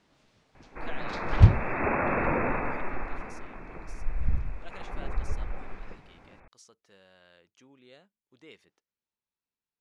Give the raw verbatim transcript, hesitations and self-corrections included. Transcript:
لكن اشوف هذه قصة مهمة حقيقة، قصة جوليا وديفيد.